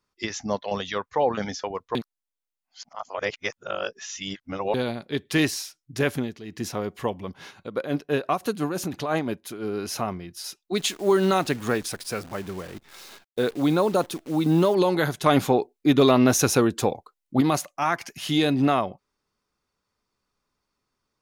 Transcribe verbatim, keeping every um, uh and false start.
is not only your problem, it's our problem. Or I get uh, see Milwaukee. Yeah, it is definitely it is our problem. Uh, and uh, after the recent climate uh, summits, which were not a great success, by the way, uh, we know that we no longer have time for idle, unnecessary talk. We must act here and now.